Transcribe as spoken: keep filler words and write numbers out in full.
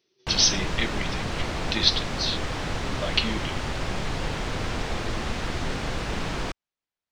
to see everything from a distance, like you do.